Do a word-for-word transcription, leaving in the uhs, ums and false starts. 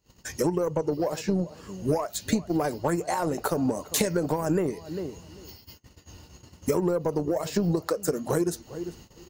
Your little brother watch you watch people like Ray Allen come up, Kevin Garnett. Your little brother watch you look up to the greatest